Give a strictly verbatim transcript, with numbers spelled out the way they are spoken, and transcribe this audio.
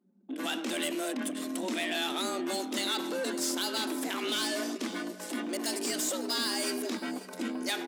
Droite de l'émeute, trouvez-leur un bon thérapeute, ça va faire mal. Metal Gear Survive, y'a